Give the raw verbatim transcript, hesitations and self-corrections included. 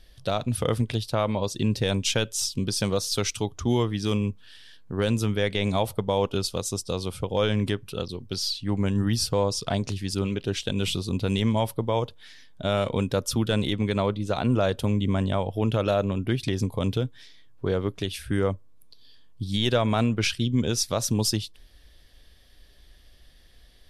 Daten veröffentlicht haben aus internen Chats, ein bisschen was zur Struktur, wie so ein Ransomware-Gang aufgebaut ist, was es da so für Rollen gibt, also bis Human Resource, eigentlich wie so ein mittelständisches Unternehmen aufgebaut. Äh, und dazu dann eben genau diese Anleitungen, die man ja auch runterladen und durchlesen konnte, wo ja wirklich für jedermann beschrieben ist, was muss ich